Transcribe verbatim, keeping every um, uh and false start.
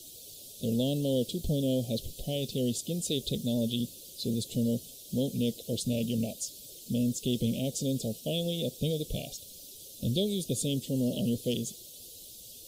Their Lawnmower two point oh has proprietary skin-safe technology, so this trimmer won't nick or snag your nuts. Manscaping accidents are finally a thing of the past. And don't use the same trimmer on your face.